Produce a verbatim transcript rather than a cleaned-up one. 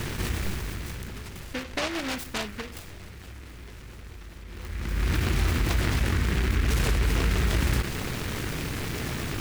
Прикольно на свадьбе.